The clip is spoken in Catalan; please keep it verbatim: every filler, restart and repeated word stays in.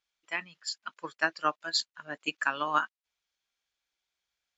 britànics a portar tropes a Batticaloa.